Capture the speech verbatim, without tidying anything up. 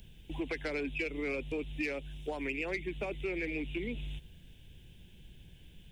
lucru pe care îl cer toți oamenii. Au existat nemulțumiți